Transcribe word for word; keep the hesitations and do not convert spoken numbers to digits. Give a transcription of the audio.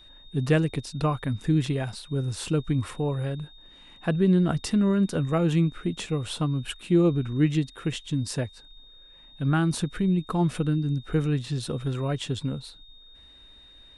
The delicate, dark enthusiast with a sloping forehead had been an itinerant and rousing preacher of some obscure but rigid Christian sect, a man supremely confident in the privileges of his righteousness.